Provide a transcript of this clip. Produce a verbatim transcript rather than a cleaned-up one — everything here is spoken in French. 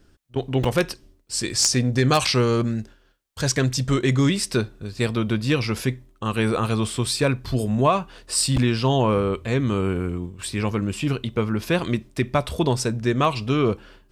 Donc, donc en fait, c'est, c'est une démarche euh, presque un petit peu égoïste, c'est-à-dire de, de dire je fais un réseau, un réseau social pour moi, si les gens euh, aiment, euh, ou si les gens veulent me suivre, ils peuvent le faire, mais t'es pas trop dans cette démarche de